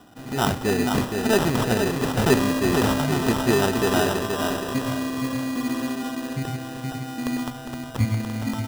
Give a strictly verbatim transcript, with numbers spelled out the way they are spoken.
not good, not good, not good, not good, not good, not good, not good, not good.